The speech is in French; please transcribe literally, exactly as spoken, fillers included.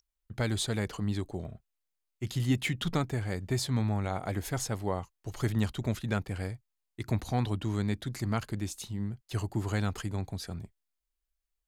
pas le seul à être mis au courant, et qu'il y ait eu tout intérêt, dès ce moment-là, à le faire savoir pour prévenir tout conflit d'intérêts et comprendre d'où venaient toutes les marques d'estime qui recouvraient l'intrigant concerné.